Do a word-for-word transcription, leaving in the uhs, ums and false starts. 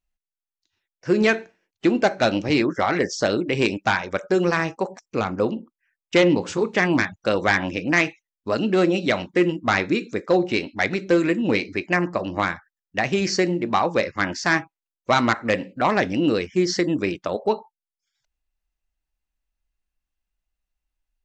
Thứ nhất, chúng ta cần phải hiểu rõ lịch sử để hiện tại và tương lai có cách làm đúng. Trên một số trang mạng cờ vàng hiện nay vẫn đưa những dòng tin bài viết về câu chuyện bảy mươi tư lính nguyện Việt Nam Cộng Hòa đã hy sinh để bảo vệ Hoàng Sa và mặc định đó là những người hy sinh vì Tổ quốc.